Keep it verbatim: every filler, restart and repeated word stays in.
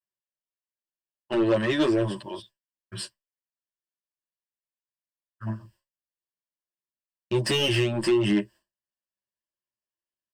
Com os amigos, né? Os- os- Entendi, entendi.